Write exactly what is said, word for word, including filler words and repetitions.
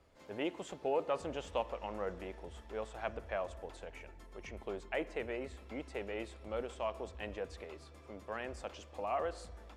The vehicle support doesn't just stop at on-road vehicles. We also have the power sports section, which includes A T Vs, U T Vs, motorcycles and jet skis from brands such as Polaris,